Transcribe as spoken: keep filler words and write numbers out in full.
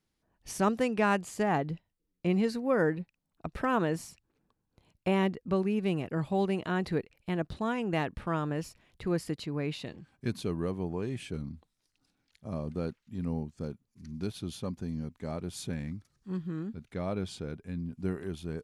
something God said in His Word, a promise, and believing it or holding on to it and applying that promise to a situation. It's a revelation uh, that, you know, that this is something that God is saying, mm-hmm. that God has said, and there is a,